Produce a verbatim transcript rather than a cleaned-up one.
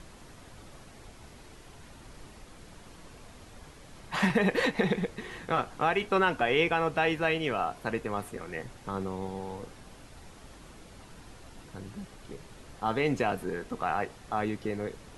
まあ、割となんか映画の題材にはされてますよね。あのー、なんだっけ、アベンジャーズとかあ、ああいう系の